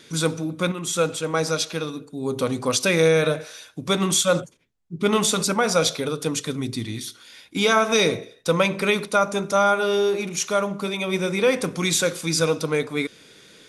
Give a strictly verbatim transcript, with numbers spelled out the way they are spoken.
Por exemplo, o Pedro Nuno Santos é mais à esquerda do que o António Costa era. O Pedro Nuno Santos, o Pedro Nuno Santos é mais à esquerda, temos que admitir isso. E a AD também creio que está a tentar eh, ir buscar um bocadinho ali da direita, por isso é que fizeram também a coligação.